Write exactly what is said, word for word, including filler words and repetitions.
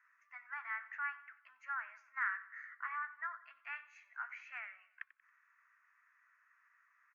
than when I'm trying to enjoy a snack I have no intention of sharing.